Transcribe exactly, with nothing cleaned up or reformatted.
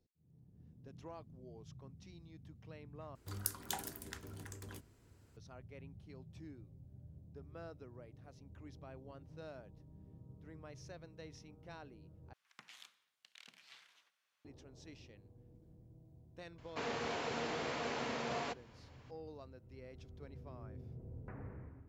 The drug wars continue to claim lives. Are getting killed too. The murder rate has increased by one third. During my seven days in Cali, I transition. Ten bodies, all under the age of twenty-five.